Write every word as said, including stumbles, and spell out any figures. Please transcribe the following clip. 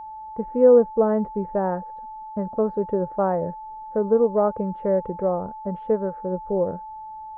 to feel if blinds be fast, and closer to the fire, her little rocking chair to draw, and shiver for the poor.